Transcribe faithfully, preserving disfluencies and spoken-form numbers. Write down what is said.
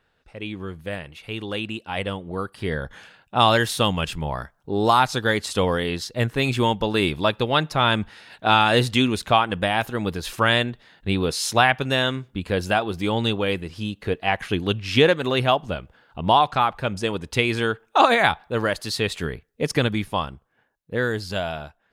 Petty revenge. Hey, lady, I don't work here. Oh, there's so much more. Lots of great stories and things you won't believe. Like the one time uh, this dude was caught in a bathroom with his friend, and he was slapping them because that was the only way that he could actually legitimately help them. A mall cop comes in with a taser. Oh, yeah, the rest is history. It's going to be fun. There's uh,